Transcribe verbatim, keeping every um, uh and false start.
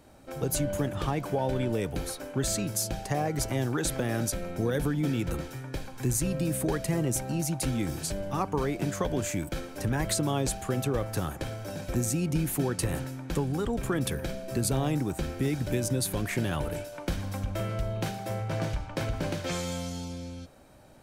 lets you print high-quality labels, receipts, tags, and wristbands wherever you need them. The Z D four ten is easy to use, operate, and troubleshoot to maximize printer uptime. The Z D four ten, the little printer designed with big business functionality.